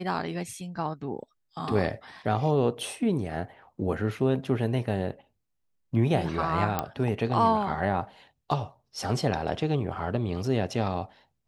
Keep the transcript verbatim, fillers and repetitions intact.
到了一个新高度啊。对，然后去年我是说，就是那个女女演孩儿，员呀，对，这个女孩儿哦呀，哦，想起来了，这个女孩儿的名字呀叫